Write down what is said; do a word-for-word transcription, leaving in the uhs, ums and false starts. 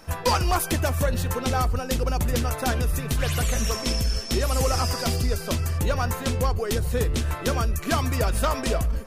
One mosquito friendship, when I laugh, when I link up, when I play no time, you see, flex I can for me. Yeah man, all of Africa stay so. Yeah man, Zimbabwe, you see. Yeah man, Gambia, Zambia.